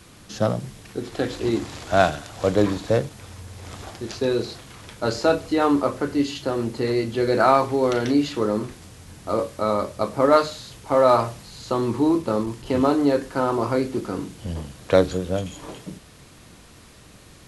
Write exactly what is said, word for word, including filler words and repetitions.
Salam. It's text eight. Ah, what does it say? It says, Asatyam apratishtam te jagadahur aparas para sambhutam kimanyat kama haitukam. Translation.